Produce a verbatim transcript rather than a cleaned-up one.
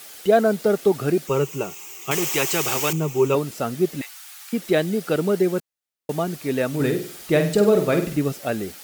त्यानंतर तो घरी परतला आणि त्याच्या भावांना बोलावून सांगितले की त्यांनी कर्मदेवतेचा अपमान केल्यामुळे त्यांच्यावर वाईट दिवस आले.